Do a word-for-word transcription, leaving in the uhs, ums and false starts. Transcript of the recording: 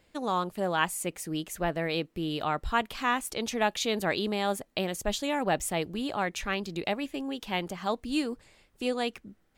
along for the last six weeks, whether it be our podcast introductions, our emails, and especially our website, we are trying to do everything we can to help you feel like